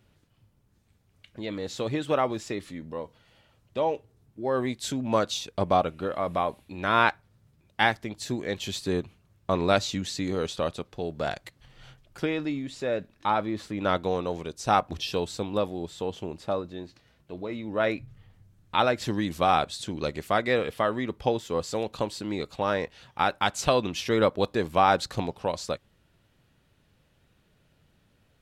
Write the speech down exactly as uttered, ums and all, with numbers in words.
Yeah, man. So here's what I would say for you, bro. Don't worry too much about a girl, about not acting too interested unless you see her start to pull back. Clearly, you said obviously not going over the top, which shows some level of social intelligence. The way you write, I like to read vibes too. Like if I get, if I read a post or someone comes to me, a client, I, I tell them straight up what their vibes come across like.